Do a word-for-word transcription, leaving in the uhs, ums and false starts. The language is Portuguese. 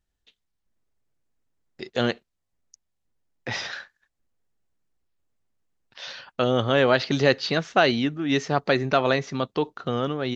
An- Aham, eu acho que ele já tinha saído e esse rapazinho tava lá em cima tocando.